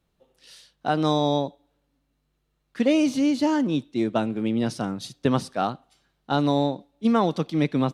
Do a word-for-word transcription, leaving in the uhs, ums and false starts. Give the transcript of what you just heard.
あのクレイジージャーニーっていう番組皆さん知ってますか？あの今をときめく